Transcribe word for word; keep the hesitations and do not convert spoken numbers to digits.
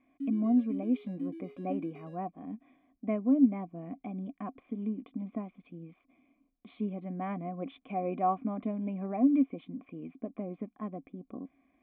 In one's relations with this lady, however, there were never any absolute necessities. She had a manner which carried off not only her own deficiencies, but those of other people.